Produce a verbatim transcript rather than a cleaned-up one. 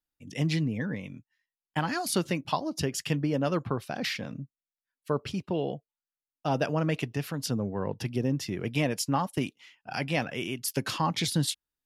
engineering. And I also think politics can be another profession for people uh, that want to make a difference in the world to get into. Again, it's not the, again, it's the consciousness